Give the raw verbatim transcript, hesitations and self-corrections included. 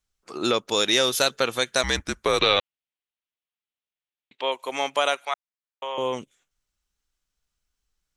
Lo podría usar perfectamente para, tipo, como para cuando